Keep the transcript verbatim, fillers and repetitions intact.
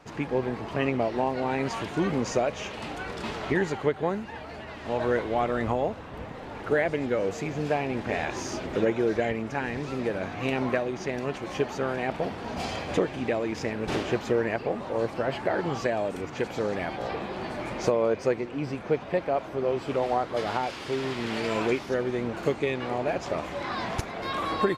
People have been complaining about long lines for food and such. Here's a quick one over at Watering Hole. Grab and Go Season Dining Pass. At the regular dining times, you can get a ham deli sandwich with chips or an apple, turkey deli sandwich with chips or an apple, or a fresh garden salad with chips or an apple. So it's like an easy, quick pickup for those who don't want like a hot food and, you know, wait for everything cooking and all that stuff. Pretty